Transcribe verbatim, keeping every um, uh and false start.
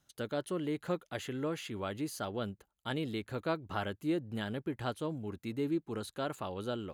पुस्तकाचो लेखक आशिल्लो शिवाजी सांवत आनी लेखकाक भारतीय ज्ञानपिठाचो मुर्तीदेवी पुरस्कार फावो जाल्लो.